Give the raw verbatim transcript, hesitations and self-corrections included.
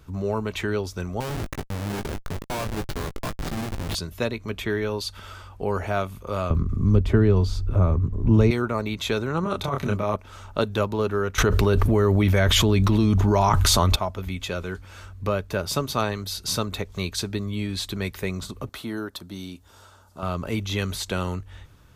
more materials than one, synthetic materials, or have um, materials um, layered on each other. And I'm not talking about a doublet or a triplet where we've actually glued rocks on top of each other, but uh, sometimes some techniques have been used to make things appear to be um, a gemstone.